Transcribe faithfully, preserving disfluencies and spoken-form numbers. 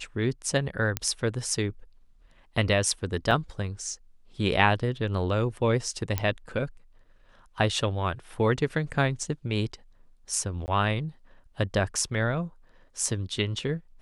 roots and herbs for the soup, and as for the dumplings, he added in a low voice to the head cook, I shall want four different kinds of meat, some wine, a duck's marrow, some ginger,